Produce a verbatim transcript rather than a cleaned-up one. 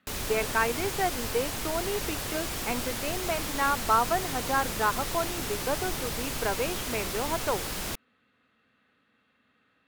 ગેરકાયદેસર રીતે સોની પિક્ચર્સ એન્ટરટેઇનમેન્ટના બાવન હજાર ગ્રાહકોની વિગતો સુધી પ્રવેશ મેળવ્યો હતો.